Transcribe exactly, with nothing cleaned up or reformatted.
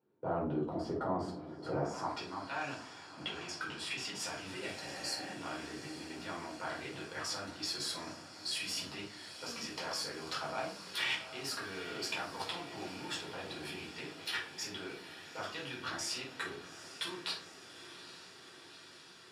parle de conséquences sur la santé mentale, de risque de suicide. C'est arrivé il y a quelques semaines, les, les médias en ont parlé, de personnes qui se sont suicidées parce qu'ils étaient harcelés au travail. Et ce, que, ce qui est important pour nous, ce travail de vérité, c'est de partir du principe que toute